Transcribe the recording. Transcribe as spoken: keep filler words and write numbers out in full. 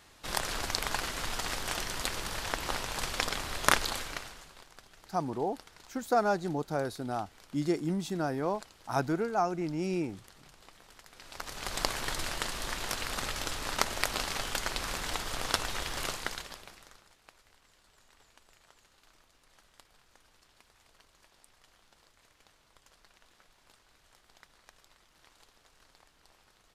참으로 출산하지 못하였으나 이제 임신하여 아들을 낳으리니